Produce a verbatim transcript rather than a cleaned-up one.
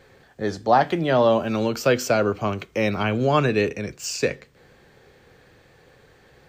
It's black and yellow, and it looks like Cyberpunk, and I wanted it, and it's sick.